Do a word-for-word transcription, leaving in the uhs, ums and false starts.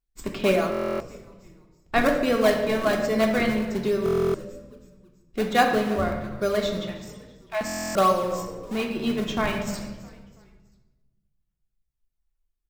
the chaos. Ever feel like your lives are never ending to do? You're juggling work, relationships, goals, maybe even trying to